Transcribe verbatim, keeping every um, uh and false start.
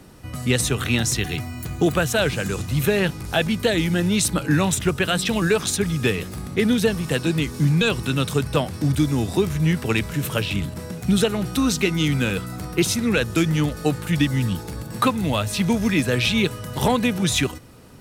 et à se réinsérer. Au passage, à l'heure d'hiver, Habitat et Humanisme lance l'opération L'heure solidaire et nous invite à donner une heure de notre temps ou de nos revenus pour les plus fragiles. Nous allons tous gagner une heure, et si nous la donnions aux plus démunis ? Comme moi, si vous voulez agir, rendez-vous sur